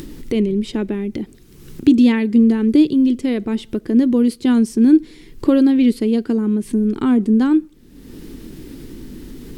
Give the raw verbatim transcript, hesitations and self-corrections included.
denilmiş haberde. Bir diğer gündemde İngiltere Başbakanı Boris Johnson'ın koronavirüse yakalanmasının ardından